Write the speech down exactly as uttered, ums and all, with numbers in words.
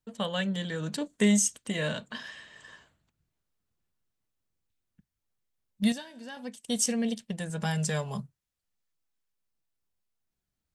falan geliyordu. Çok değişikti ya. Güzel güzel vakit geçirmelik bir dizi bence ama.